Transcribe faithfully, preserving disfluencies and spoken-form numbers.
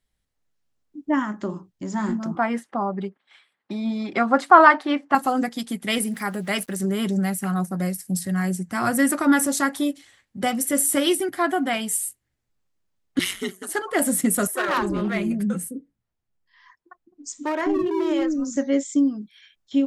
Exato, Num exato. país pobre. E eu vou te falar que tá falando aqui que três em cada dez brasileiros, né, são analfabetos funcionais e tal. Às vezes eu começo a achar que deve ser seis em cada dez. Você não tem essa sensação em alguns Sabe? momentos? Por aí mesmo, você vê assim, que